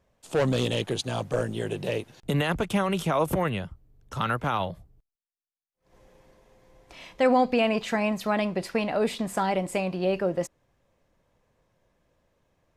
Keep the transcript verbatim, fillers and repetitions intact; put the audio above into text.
Four million acres now burned year to date. In Napa County, California, Connor Powell. There won't be any trains running between Oceanside and San Diego this